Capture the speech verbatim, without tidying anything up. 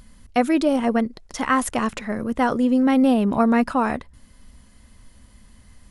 Every day I went to ask after her without leaving my name or my card.